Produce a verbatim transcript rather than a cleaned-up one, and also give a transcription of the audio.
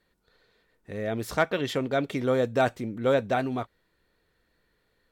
המשחק הראשון גם כי לא ידעתי, לא ידענו מה